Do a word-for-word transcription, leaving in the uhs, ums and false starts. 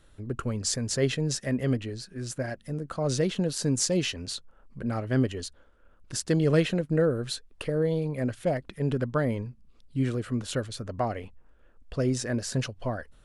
between sensations and images is that in the causation of sensations, but not of images, the stimulation of nerves carrying an effect into the brain, usually from the surface of the body, plays an essential part.